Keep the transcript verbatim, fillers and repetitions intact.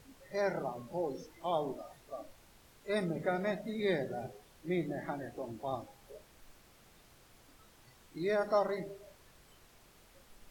Herran pois haudasta, emmekä me tiedä, minne hänet on pantu. Pietari